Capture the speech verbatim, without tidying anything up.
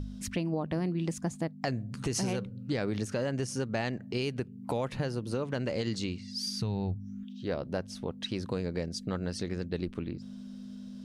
spraying water, and we'll discuss that. And this ahead. is a yeah, we'll discuss. And this is a ban A the court has observed and the L G. So yeah, that's what he's going against, not necessarily the Delhi police.